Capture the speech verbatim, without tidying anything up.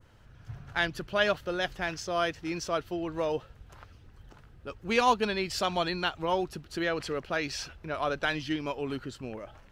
and to play off the left-hand side, the inside forward role. Look, we are going to need someone in that role to, to be able to replace, you know, either Danjuma or Lucas Moura.